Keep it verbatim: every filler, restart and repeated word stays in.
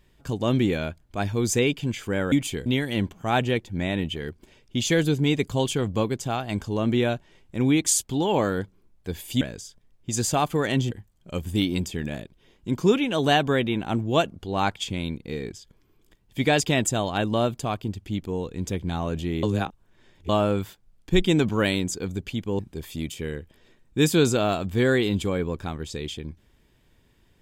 Colombia by Jose Contreras, future, engineer and project manager. He shares with me the culture of Bogota and Colombia, and we explore the future. He's a software engineer of the internet, including elaborating on what blockchain is. If you guys can't tell, I love talking to people in technology. I love picking the brains of the people in the future. This was a very enjoyable conversation.